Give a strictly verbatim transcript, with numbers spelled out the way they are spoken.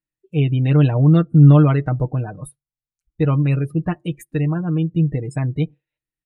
eh, dinero en la uno, no lo haré tampoco en la dos. Pero me resulta extremadamente interesante